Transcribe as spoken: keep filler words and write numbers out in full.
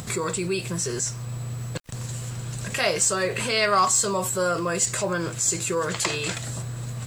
purity weaknesses. Okay, so here are some of the most common security